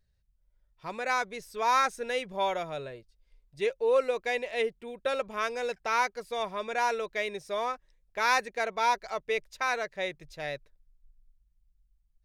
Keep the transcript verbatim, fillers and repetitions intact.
हमरा विश्वास नहि भऽ रहल अछि जे ओ लोकनि एहि टूटल भाङ्गल ताकसँ हमरा लोकनिसँ काज करबाक अपेक्षा रखैत छथि।